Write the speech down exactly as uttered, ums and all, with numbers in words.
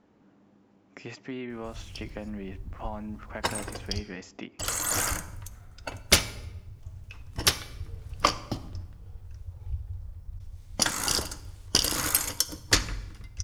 Crispy roast chicken with prawn crackers is very tasty.